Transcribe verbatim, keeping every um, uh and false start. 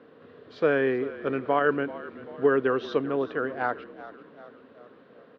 say, an environment where there's some military action.